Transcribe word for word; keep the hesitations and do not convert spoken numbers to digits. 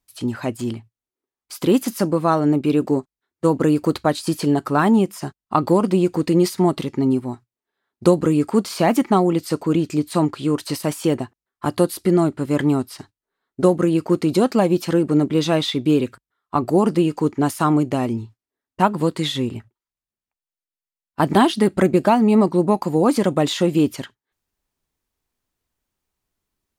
не ходили. Встретятся, бывало, на берегу, добрый якут почтительно кланяется, а гордый якут и не смотрит на него. Добрый якут сядет на улице курить лицом к юрте соседа, а тот спиной повернется. Добрый якут идет ловить рыбу на ближайший берег, а гордый якут на самый дальний. Так вот и жили. Однажды пробегал мимо глубокого озера большой ветер.